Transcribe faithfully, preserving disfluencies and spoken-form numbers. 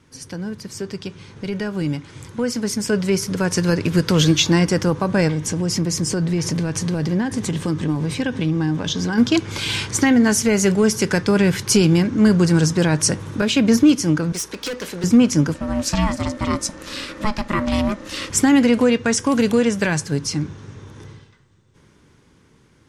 становятся все-таки рядовыми. восемь восемьсот двести двадцать два, и вы тоже начинаете этого побаиваться. восемь восемьсот двести двадцать два двенадцать, телефон прямого эфира, принимаем ваши звонки. С нами на связи гости, которые в теме. Мы будем разбираться вообще без митингов, без пикетов и без митингов. Мы будем серьезно разбираться в этой проблеме. С нами Григорий Пасько. Григорий, здравствуйте.